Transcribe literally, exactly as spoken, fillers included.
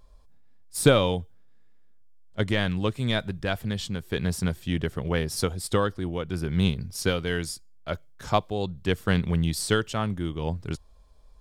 So, again, looking at the definition of fitness in a few different ways. So historically, what does it mean? So there's a couple different, when you search on Google, there's